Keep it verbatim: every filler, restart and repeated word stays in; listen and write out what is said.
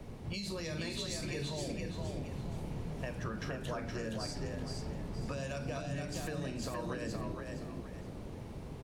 Usually I'm anxious to get home after a trip like this, but I've got mixed feelings already.